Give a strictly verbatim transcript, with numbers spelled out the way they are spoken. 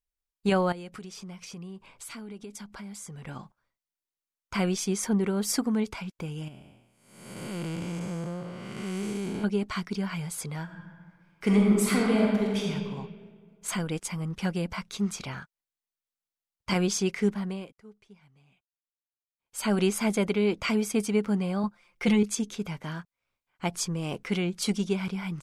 여호와의 부리신 악신이 사울에게 접하였으므로 다윗이 손으로 수금을 탈 때에 벽에 박으려 하였으나 그는 사울의 앞을 피하고 사울의 창은 벽에 박힌지라. 다윗이 그 밤에 도피하매 사울이 사자들을 다윗의 집에 보내어 그를 지키다가 아침에 그를 죽이게 하려 한지라.